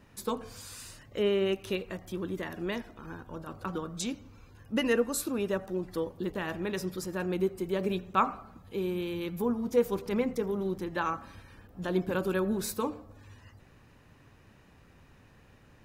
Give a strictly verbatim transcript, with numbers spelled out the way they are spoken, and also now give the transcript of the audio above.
eh, che è Tivoli Terme eh, ad oggi. Vennero costruite appunto le terme, le sontuose terme dette di Agrippa, e volute, fortemente volute da, dall'imperatore Augusto,